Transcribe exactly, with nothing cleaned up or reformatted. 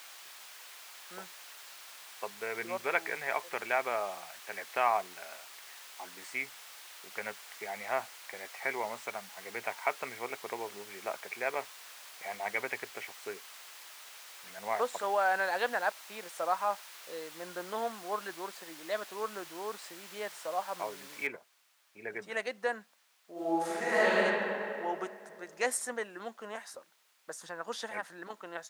مم. طب بالنسبة لك برضه انهي اكتر لعبة انت لعبتها على على البي سي وكانت يعني ها كانت حلوة مثلا عجبتك، حتى مش هقول لك الروبر بلوبجي، لا كانت لعبة يعني عجبتك انت شخصيا من انواع بص، الحرب. هو انا اللي عجبني العاب كتير الصراحه، آه، من ضمنهم وورلد وور ثلاثة. لعبه وورلد وور ثلاثة ديت الصراحه اه دي من تقيلة تقيلة جدا. تقيله جدا وفكرتها غريبة، وبتجسم اللي ممكن يحصل، بس مش هنخش احنا حلو. في اللي ممكن يحصل.